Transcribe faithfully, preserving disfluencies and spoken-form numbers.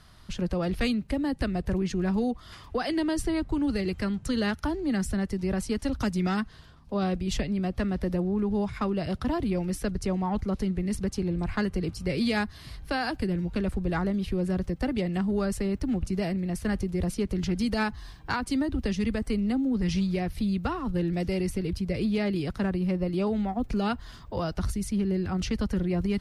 عشرة وألفين كما تم الترويج له، وإنما سيكون ذلك انطلاقا من السنة الدراسية القادمة. وبشأن ما تم تداوله حول إقرار يوم السبت يوم عطلة بالنسبة للمرحلة الابتدائية، فأكد المكلف بالإعلام في وزارة التربية أنه سيتم ابتداء من السنة الدراسية الجديدة اعتماد تجربة نموذجية في بعض المدارس الابتدائية لإقرار هذا اليوم عطلة وتخصيصه للأنشطة الرياضية